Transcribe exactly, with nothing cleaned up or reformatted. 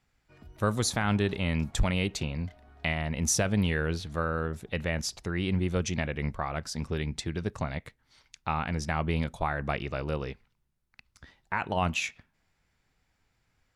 Verve was founded in twenty eighteen, and in seven years, Verve advanced three in vivo gene editing products, including two to the clinic, uh, and is now being acquired by Eli Lilly. At launch,